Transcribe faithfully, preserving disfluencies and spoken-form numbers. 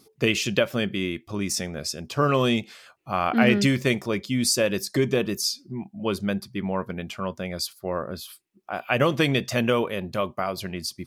they should definitely be policing this internally. Uh, mm-hmm. I do think, like you said, it's good that it's was meant to be more of an internal thing. As for as I, I don't think Nintendo and Doug Bowser needs to be